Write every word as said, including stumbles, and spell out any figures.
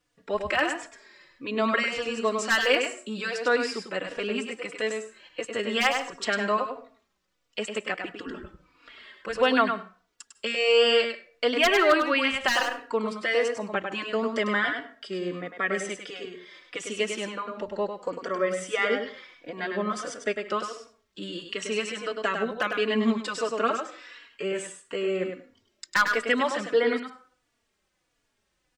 podcast. Mi nombre es Liz González y yo estoy súper feliz de que estés este día escuchando este capítulo. Pues bueno, eh, el día de hoy voy a estar con ustedes compartiendo un tema que me parece que, que sigue siendo un poco controversial en algunos aspectos y que sigue siendo tabú también en muchos otros. Este, aunque estemos en pleno